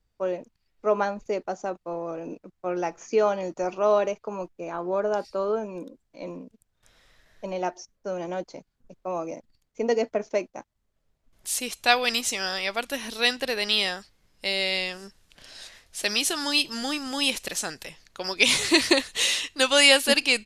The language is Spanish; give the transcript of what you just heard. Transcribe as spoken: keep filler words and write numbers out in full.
por el romance, pasa por, por la acción, el terror, es como que aborda todo en, en, en el lapso de una noche. Es como que siento que es perfecta. Sí, está buenísima y aparte es re entretenida. Eh, se me hizo muy, muy, muy estresante. Como que no podía ser que